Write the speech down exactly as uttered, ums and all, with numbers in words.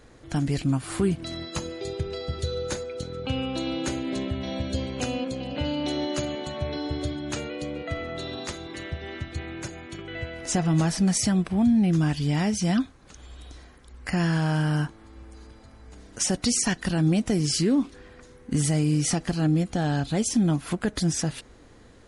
Tambirina fohy. Zava-masina sy ambony ny mariazy a ka satria sakramenta izy io izay sakramenta raisina vokatry ny safi